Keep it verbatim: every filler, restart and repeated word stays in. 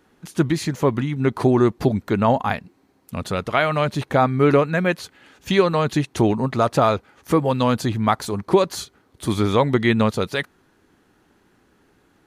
ein bisschen verbliebene Kohle punktgenau ein. neunzehnhundertdreiundneunzig kamen Mulder und Nemetz, vierundneunzig Thon und Lattal, fünfundneunzig Max und Kurz, zu Saisonbeginn neunzehnhundertsechs